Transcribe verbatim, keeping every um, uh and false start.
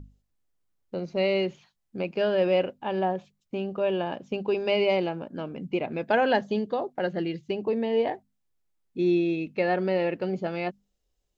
Entonces, me quedo de ver a las cinco de la, cinco y media de la, no, mentira, me paro a las cinco para salir cinco y media y quedarme de ver con mis amigas